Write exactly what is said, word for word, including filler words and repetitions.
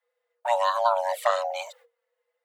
We got a lot of the family.